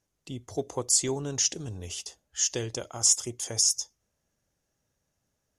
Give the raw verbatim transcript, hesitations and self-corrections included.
Die Proportionen stimmen nicht, stellte Astrid fest.